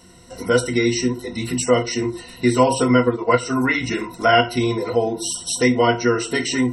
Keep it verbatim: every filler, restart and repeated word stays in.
investigation and deconstruction. He's also a member of the Western Region Lab Team and holds statewide jurisdiction